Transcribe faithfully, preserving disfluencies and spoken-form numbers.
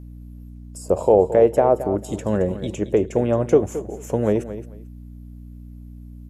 此后该家族继承人一直被中央政府封为